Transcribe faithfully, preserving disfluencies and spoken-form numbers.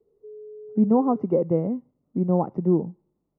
We know how to get there, we know what to do.